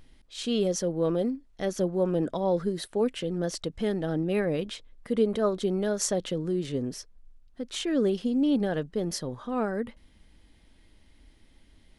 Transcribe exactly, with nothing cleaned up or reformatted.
She, as a woman, as a woman all whose fortune must depend on marriage, could indulge in no such illusions. But surely he need not have been so hard.